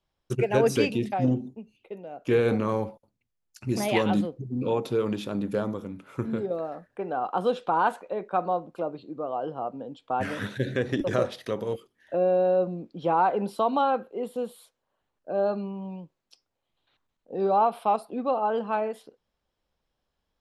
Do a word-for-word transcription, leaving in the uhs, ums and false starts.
Das genaue Gegenteil. Genau. Genau. Gehst naja, du an also, die Orte und ich an die wärmeren. Ja, genau. Also Spaß äh, kann man, glaube ich, überall haben in Spanien. Ja, ich glaube auch. Ähm, ja, im Sommer ist es ähm, ja fast überall heiß.